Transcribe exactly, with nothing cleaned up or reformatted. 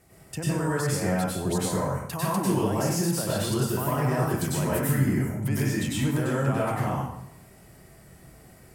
Temporary scabs or scarring. Talk to a licensed specialist to find out if it's right for you. Visit Juvederm dot com.